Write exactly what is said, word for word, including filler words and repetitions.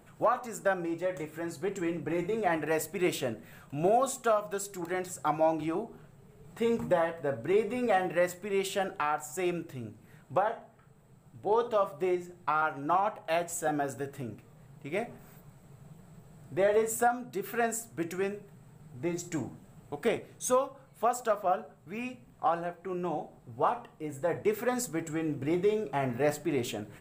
What is the major difference between breathing and respiration? Most of the students among you think that the breathing and respiration are same thing, but both of these are not as same as they think. Okay? There is some difference between these two. Okay, so first of all, we all have to know what is the difference between breathing and respiration.